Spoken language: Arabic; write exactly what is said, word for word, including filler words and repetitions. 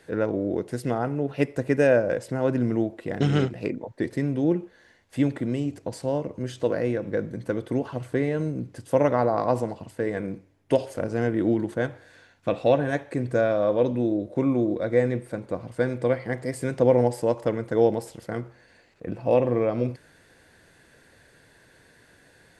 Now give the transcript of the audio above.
لو تسمع عنه، حتة كده اسمها وادي الملوك. يعني مهم. الح- المنطقتين دول فيهم كمية آثار مش طبيعية بجد. انت بتروح حرفيا تتفرج على عظمة، حرفيا تحفة زي ما بيقولوا، فاهم؟ فالحوار هناك انت برضو كله أجانب، فانت حرفيا انت رايح هناك تحس ان انت بره مصر أكتر من انت جوه مصر، فاهم؟ الحوار ممتع.